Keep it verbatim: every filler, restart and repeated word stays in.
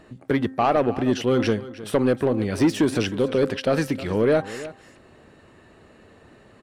príde pár alebo príde človek, že som neplodný a zisťuje sa, že kto to je, tak štatistiky hovoria,